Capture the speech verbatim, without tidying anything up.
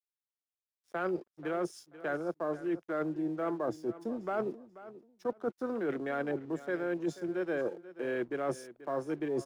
Sen biraz kendine fazla yüklendiğinden bahsettin. Ben çok katılmıyorum. Yani bu sene öncesinde de e, biraz fazla bir